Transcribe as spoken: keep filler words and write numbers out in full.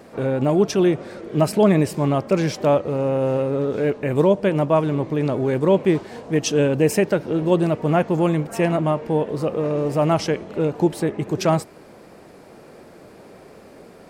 naučili, naslonjeni smo na tržišta Europe, nabavljamo plina u Europi već desetak godina po najpovoljnijim cijenama po, za, za naše kupce i kućanstva.